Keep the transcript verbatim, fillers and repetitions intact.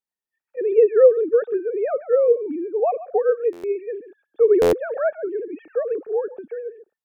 And the intros and verses and the outros, and a lot of quarter meditation. So we always have records going to be strumming chords and